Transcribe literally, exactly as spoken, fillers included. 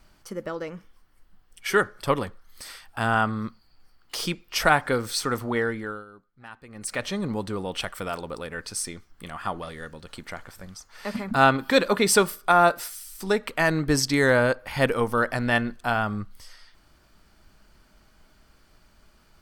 to the building. Sure, totally. Um, keep track of sort of where you're mapping and sketching, and we'll do a little check for that a little bit later to see, you know, how well you're able to keep track of things. Okay. Um, good. Okay, so uh, Flick and Bizdira head over, and then um,